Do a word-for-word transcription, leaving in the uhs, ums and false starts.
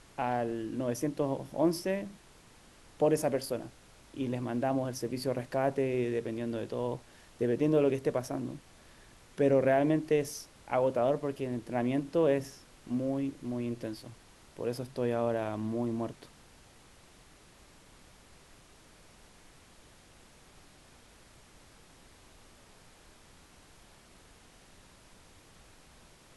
al novecientos once por esa persona y les mandamos el servicio de rescate dependiendo de todo, dependiendo de lo que esté pasando. Pero realmente es agotador porque el entrenamiento es muy, muy intenso. Por eso estoy ahora muy muerto.